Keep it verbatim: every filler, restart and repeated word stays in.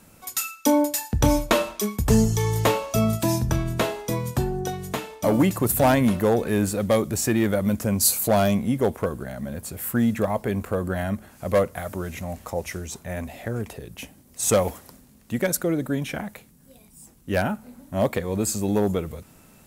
A Week with Flying Eagle is about the City of Edmonton's Flying Eagle program, and it's a free drop-in program about Aboriginal cultures and heritage. So, do you guys go to the Green Shack? Yes. Yeah? Mm-hmm. Okay, well this is a little bit about